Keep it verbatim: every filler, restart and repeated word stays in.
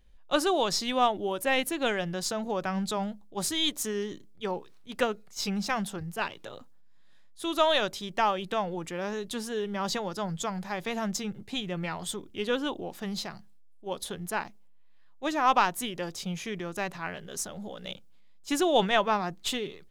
而是我希望我在这个人的生活当中，我是一直有一个形象存在的。书中有提到一段，我觉得就是描写我这种状态非常精辟的描述，也就是我分享我存在，我想要把自己的情绪留在他人的生活内。其实我没有办法去